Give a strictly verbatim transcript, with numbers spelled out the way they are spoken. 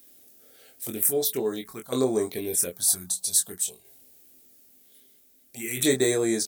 For the full story, click on the link in this episode's description. The A J Daily is